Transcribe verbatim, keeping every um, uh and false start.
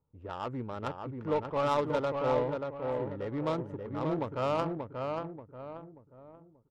या विमानात इतलो कळाव जाला तो फुडलें विमान चुकना म्हाका